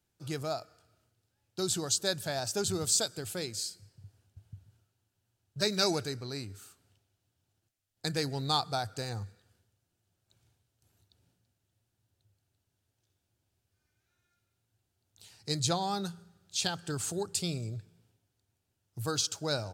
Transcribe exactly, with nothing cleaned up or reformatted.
give up. Those who are steadfast, those who have set their face, they know what they believe, and they will not back down. In John chapter fourteen, verse twelve,